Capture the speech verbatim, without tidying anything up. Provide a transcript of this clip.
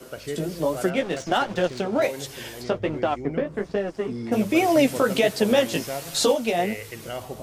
student loan forgiveness, not just the rich, something Doctor Bitter says they conveniently forget to mention. So again,